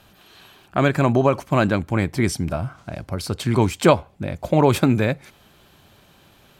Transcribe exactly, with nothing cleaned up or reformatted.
아메리카노 모바일 쿠폰 한 장 보내드리겠습니다. 네, 벌써 즐거우시죠? 네, 콩으로 오셨는데